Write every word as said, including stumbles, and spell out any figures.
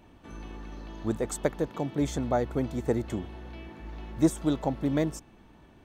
with expected completion by twenty thirty-two. This will complement